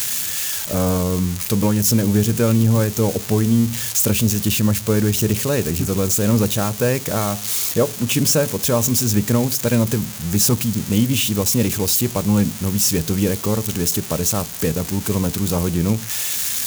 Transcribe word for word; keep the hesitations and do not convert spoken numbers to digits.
Um, to bylo něco neuvěřitelného, je to opojný, strašně se těším, až pojedu ještě rychleji, takže tohle je jenom začátek a jo, učím se, potřeboval jsem si zvyknout tady na ty vysoký, nejvyšší vlastně rychlosti, padnul nový světový rekord, dvě stě padesát pět celá pět kilometrů za hodinu.